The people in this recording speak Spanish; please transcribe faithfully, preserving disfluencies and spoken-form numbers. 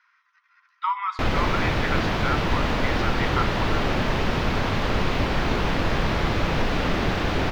Toma su nombre de la ciudad portuguesa de Ancona.